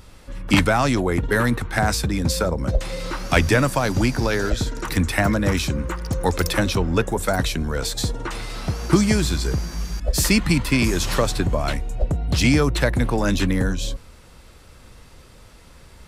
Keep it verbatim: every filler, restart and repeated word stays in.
Evaluate bearing capacity and settlement. Identify weak layers, contamination, or potential liquefaction risks. Who uses it? C P T is trusted by geotechnical engineers,